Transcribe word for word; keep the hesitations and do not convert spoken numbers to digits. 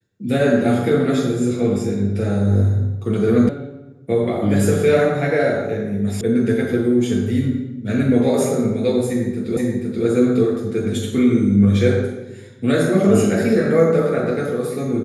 ده ده على فكرة مناقشة لذيذة خالص يعني. انت كنا دايما هو بيحصل فيها اهم حاجة يعني، مثلا ان الدكاترة بيبقوا شادين، مع ان الموضوع اصلا الموضوع بسيط. انت تبقى انت تبقى زي ما انت قلت، انت ناقشت كل المناقشات، مناسبة خلاص الأخيرة اللي هو انت واخد على الدكاترة اصلا.